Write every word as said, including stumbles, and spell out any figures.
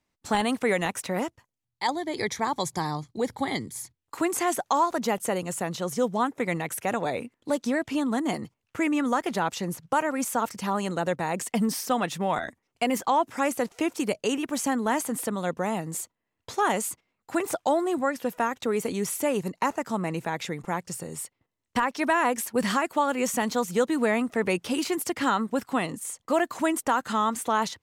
Planning for your next trip? Elevate your travel style with Quince. Quince has all the jet-setting essentials you'll want for your next getaway, like European linen, premium luggage options, buttery soft Italian leather bags, and so much more. And is all priced at fifty to eighty percent less than similar brands. Plus, Quince only works with factories that use safe and ethical manufacturing practices. Pack your bags with high-quality essentials you'll be wearing for vacations to come with Quince. Go to quince.com slash